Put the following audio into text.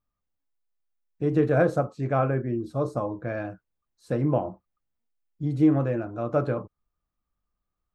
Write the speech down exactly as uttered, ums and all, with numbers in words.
你藉著喺十字架裏邊所受嘅死亡，以致我哋能夠得着